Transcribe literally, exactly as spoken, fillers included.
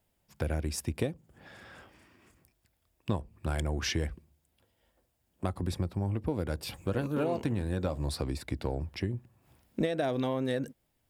v teraristike. No, najnovšie. Ako by sme to mohli povedať? Re- relatívne nedávno sa vyskytol, či? Nedávno, ne-